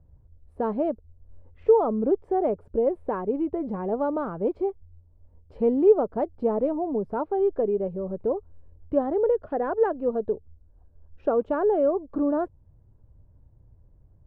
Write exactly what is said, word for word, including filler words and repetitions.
સાહેબ, શું અમૃતસર એક્સપ્રેસ સારી રીતે જાળવવામાં આવે છે? છેલ્લી વખત જ્યારે હું મુસાફરી કરી રહ્યો હતો ત્યારે મને ખરાબ લાગ્યું હતું. શૌચાલયો ઘૃણા